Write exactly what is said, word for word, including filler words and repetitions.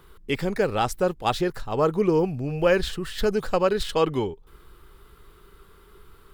এখানকার রাস্তার পাশের খাবারগুলো মুম্বাইয়ের সুস্বাদু খাবারের স্বর্গ।